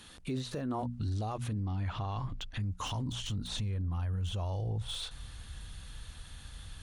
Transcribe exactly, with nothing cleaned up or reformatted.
Is there not love in my heart and constancy in my resolves?